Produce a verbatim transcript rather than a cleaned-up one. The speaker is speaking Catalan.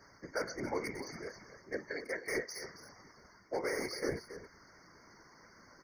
ciutats immobilitzades, mentre que aquests obeeixen